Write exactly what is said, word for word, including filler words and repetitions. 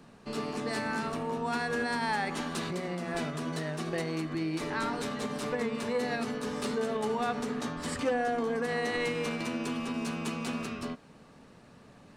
Now while I can, and maybe I'll just fade him so obscurity.